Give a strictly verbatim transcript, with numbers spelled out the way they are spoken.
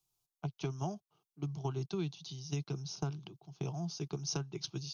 Actuellement, le Broletto est utilisé comme salle de conférence et comme salle d'exposition.